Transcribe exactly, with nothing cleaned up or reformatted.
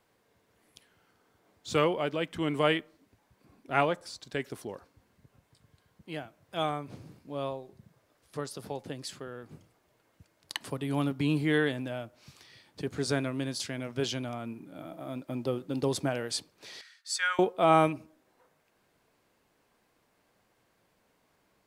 So I'd like to invite Alex to take the floor. Yeah, um, well, first of all, thanks for for the honor of being here and uh, to present our ministry and our vision on uh, on, on, those, on those matters. So, um,